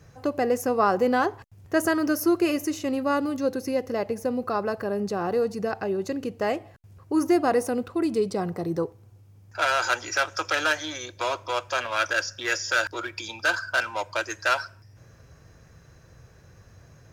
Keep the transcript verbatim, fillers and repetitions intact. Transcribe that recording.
ਤੋਂ ਪਹਿਲੇ ਸਵਾਲ ਦੇ ਨਾਲ ਤਾਂ ਸਾਨੂੰ ਦੱਸੋ ਕਿ ਇਸ ਸ਼ਨੀਵਾਰ ਨੂੰ ਜੋ ਤੁਸੀਂ ਐਥਲੈਟਿਕਸ ਦਾ ਮੁਕਾਬਲਾ ਕਰਨ ਜਾ ਰਹੇ ਹੋ, ਜਿਹਦਾ ਆਯੋਜਨ ਕੀਤਾ ਹੈ, ਉਸ ਦੇ ਬਾਰੇ ਸਾਨੂੰ ਥੋੜੀ ਜਿਹੀ ਜਾਣਕਾਰੀ ਦਿਓ। ਹਾਂਜੀ, ਸਭ ਤੋਂ ਪਹਿਲਾਂ ਜੀ ਬਹੁਤ ਬਹੁਤ ਧੰਨਵਾਦ ਐਸ ਪੀ ਐਸ ਪੂਰੀ ਟੀਮ ਦਾ, ਸਾਨੂੰ ਮੌਕਾ ਦਿੱਤਾ।